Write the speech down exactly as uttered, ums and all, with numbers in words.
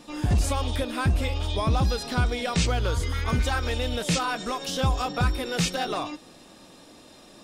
Some can hack it while others carry umbrellas. I'm jamming in the side block shelter back in the Stella.